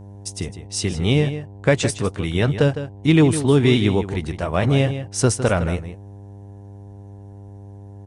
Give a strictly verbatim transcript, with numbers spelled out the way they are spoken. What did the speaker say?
сильнее, качество клиента или условия его кредитования со стороны